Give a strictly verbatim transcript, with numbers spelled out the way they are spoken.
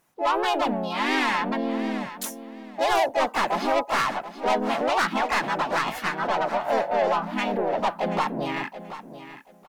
ว่าไม่แบบเนี้ยมันนี่เราโอกาสจะให้โอกาสแบบเราไม่ไม่อยากให้โอกาสมาแบบหลายครั้งแล้วแต่เราก็เออเออลองให้ดูแล้วแบบเป็นแบบเนี้ย